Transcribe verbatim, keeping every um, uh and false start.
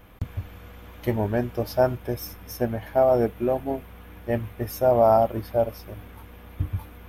que momentos antes semejaba de plomo, empezaba a rizarse.